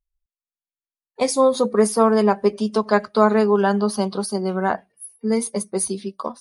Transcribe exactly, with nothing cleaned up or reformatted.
Es un supresor del apetito que actúa regulando centros cerebrales específicos.